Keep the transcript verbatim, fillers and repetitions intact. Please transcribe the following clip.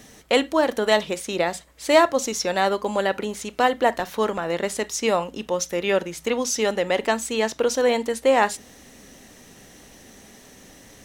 El puerto de Algeciras se ha posicionado como la principal plataforma de recepción y posterior distribución de mercancías procedentes de Asia.